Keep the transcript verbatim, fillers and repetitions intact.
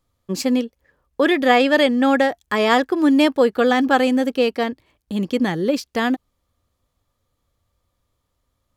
ജംഗ്ഷനിൽ ഒരു ഡ്രൈവർ എന്നോട് അയാൾക്ക് മുന്നേ പൊയ്ക്കൊള്ളാൻ പറയുന്നത് കേക്കാൻ എനിക്ക് നല്ല ഇഷ്ടാണ്.